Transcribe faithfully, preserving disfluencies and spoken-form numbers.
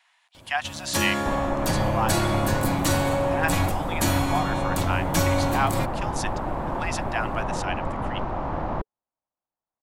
He catches a snake, is alive. Then, after holding it in the water for a time, takes it out, kills it, and lays it down by the side of the creek.